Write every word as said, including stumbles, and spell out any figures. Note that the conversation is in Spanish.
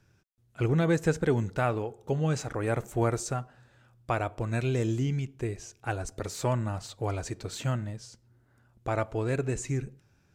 ¿Alguna vez te has preguntado cómo desarrollar fuerza para ponerle límites a las personas o a las situaciones, para poder decir